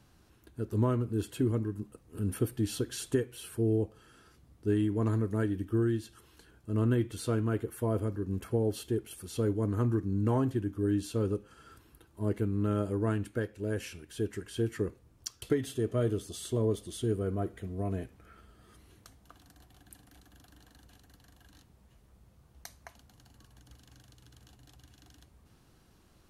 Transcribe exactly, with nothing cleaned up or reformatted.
At the moment there's two hundred fifty-six steps for the one hundred eighty degrees, and I need to say make it five hundred twelve steps for say one hundred ninety degrees so that I can uh, arrange backlash, etc, et cetera. Speed step eight is the slowest the Servomate can run at.